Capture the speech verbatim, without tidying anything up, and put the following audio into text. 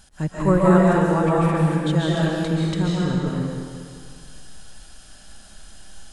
I poured out the water from the jug into the tumbler.